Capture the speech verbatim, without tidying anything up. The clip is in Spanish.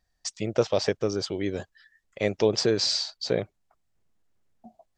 distintas facetas de su vida. Entonces, sí.